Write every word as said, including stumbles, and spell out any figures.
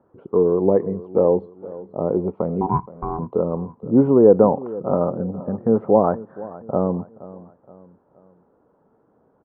or lightning spells uh, is if I need it. And um, usually I don't, uh, and, and here's why. Um,